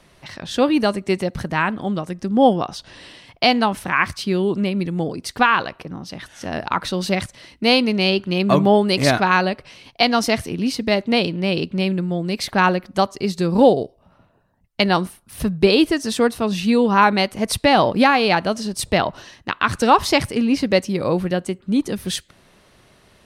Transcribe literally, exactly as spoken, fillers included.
Sorry dat ik dit heb gedaan, omdat ik de mol was. En dan vraagt Giel, neem je de mol iets kwalijk? En dan zegt uh, Axel, zegt, nee, nee, nee, ik neem de oh, mol niks ja. kwalijk. En dan zegt Elisabeth, nee, nee, ik neem de mol niks kwalijk. Dat is de rol. En dan verbetert een soort van Giel haar met het spel. Ja, ja, ja, dat is het spel. Nou, achteraf zegt Elisabeth hierover dat dit niet een vers-